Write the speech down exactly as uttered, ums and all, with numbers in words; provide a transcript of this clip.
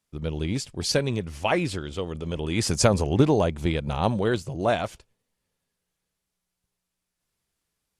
the Middle East. We're sending advisors over to the Middle East. It sounds a little like Vietnam. Where's the left?